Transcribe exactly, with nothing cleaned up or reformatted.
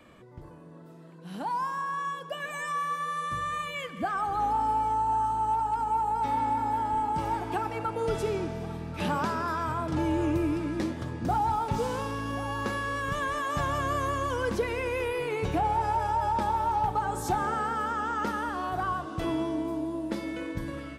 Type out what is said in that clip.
How great Thou art. Kami memuji, kami memuji kebesaran-Mu.